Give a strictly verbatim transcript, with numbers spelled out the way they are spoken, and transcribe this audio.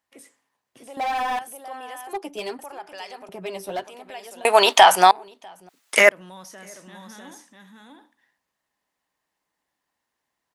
de las, de las comidas como que tienen por la playa, porque Venezuela tiene playas muy bonitas, ¿no? Hermosas, hermosas. Ajá, ajá.